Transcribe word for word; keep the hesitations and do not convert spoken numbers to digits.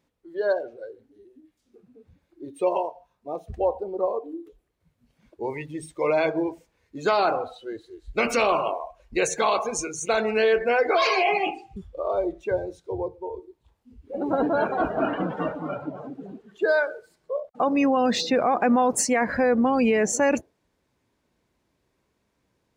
Wierzaj mi. I co masz potem robić? Uwidzisz z kolegów i zaraz słyszysz. No co, nie skoczysz z nami na jednego? Oj, ciężko odpowiedzieć. Ciężko. O miłości, o emocjach moje serce